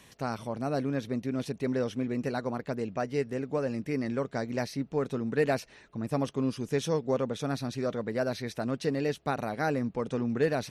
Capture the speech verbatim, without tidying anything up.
Esta jornada, el lunes veintiuno de septiembre de dos mil veinte, en la comarca del Valle del Guadalentín, en Lorca, Águilas y Puerto Lumbreras. Comenzamos con un suceso. Cuatro personas han sido atropelladas esta noche en el Esparragal, en Puerto Lumbreras.